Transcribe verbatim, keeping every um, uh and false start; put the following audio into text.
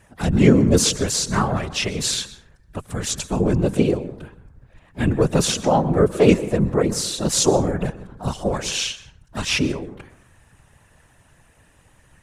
A new mistress now I chase, the first foe in the field, and with a stronger faith embrace a sword, a horse, a shield.